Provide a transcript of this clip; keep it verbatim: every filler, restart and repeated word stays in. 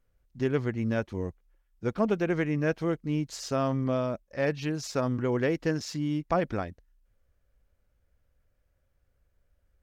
delivery network. The content delivery network needs some uh, edges, some low latency pipeline.